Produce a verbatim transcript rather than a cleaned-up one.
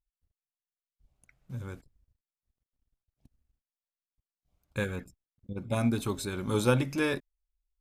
Evet. Evet. Evet, ben de çok severim. Özellikle